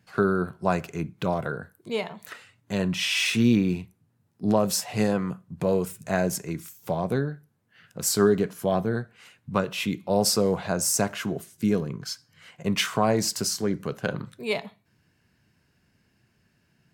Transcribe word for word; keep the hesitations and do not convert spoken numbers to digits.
her like a daughter. Yeah. And she loves him both as a father, a surrogate father, but she also has sexual feelings and tries to sleep with him. Yeah.